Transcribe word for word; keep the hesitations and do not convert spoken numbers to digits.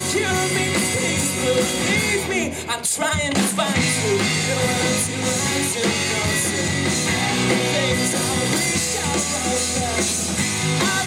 Kill me, please believe me. I'm trying to find you. You want to lose your nose. Things I reach out for.